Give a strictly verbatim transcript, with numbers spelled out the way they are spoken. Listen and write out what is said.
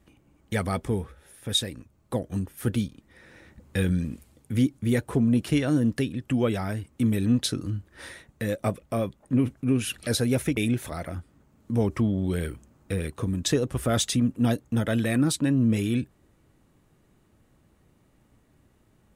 jeg var på Fasangården, fordi øhm, vi, vi har kommunikeret en del, du og jeg, i mellemtiden. Øh, og og nu, nu, altså, jeg fik mail fra dig, hvor du øh, øh, kommenterede på første time. Når, når der lander sådan en mail,